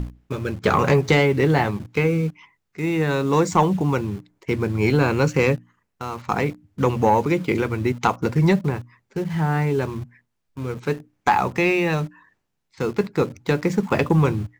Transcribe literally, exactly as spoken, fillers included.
mà mình chọn ăn chay để làm cái cái ờ, lối sống của mình, thì mình nghĩ là nó sẽ ờ, phải đồng bộ với cái chuyện là mình đi tập là thứ nhất nè. Thứ hai là mình phải tạo cái ờ, sự tích cực cho cái sức khỏe của mình.